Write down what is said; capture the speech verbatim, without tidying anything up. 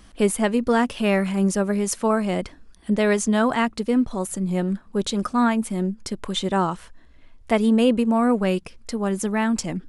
His heavy black hair hangs over his forehead, and there is no active impulse in him which inclines him to push it off, that he may be more awake to what is around him.